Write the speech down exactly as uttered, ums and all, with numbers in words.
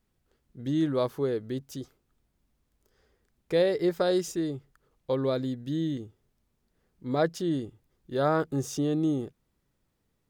bii luafue beti ke efaise oluali bii machi ya nsieni